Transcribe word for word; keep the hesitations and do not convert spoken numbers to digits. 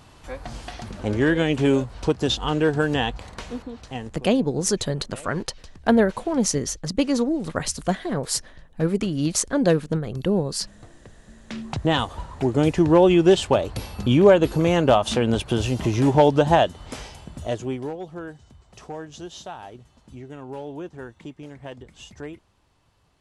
Okay. And you're going to put this under her neck. Mm-hmm. And the gables are turned to the front, and there are cornices as big as all the rest of the house, over the eaves and over the main doors. Now, we're going to roll you this way. You are the command officer in this position because you hold the head. As we roll her towards this side, you're going to roll with her, keeping her head straight